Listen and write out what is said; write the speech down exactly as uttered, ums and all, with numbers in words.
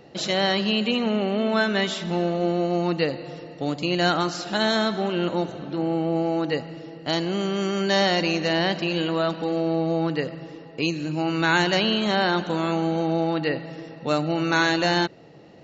شاهد ومشهود قتل أصحاب الأخدود النار ذات الوقود إذ هم عليها قعود وهم على